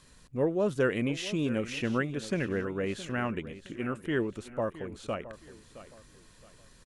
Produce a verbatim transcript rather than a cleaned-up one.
Nor was there any sheen of shimmering disintegrator rays surrounding it to interfere with the sparkling sight.